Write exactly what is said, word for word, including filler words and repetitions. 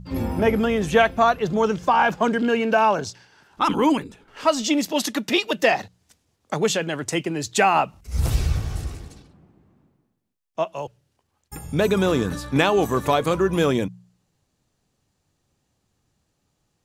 Mega Millions jackpot is more than five hundred million dollars. I'm ruined. How's a genie supposed to compete with that? I wish I'd never taken this job. Uh-oh. Mega Millions, now over five hundred million.